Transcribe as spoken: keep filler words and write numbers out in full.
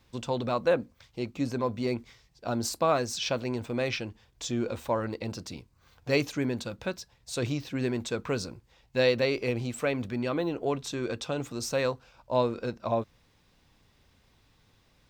told about them. He accused them of being um, spies shuttling information to a foreign entity. They threw him into a pit, so he threw them into a prison. They, they, um, he framed Binyamin in order to atone for the sale of, of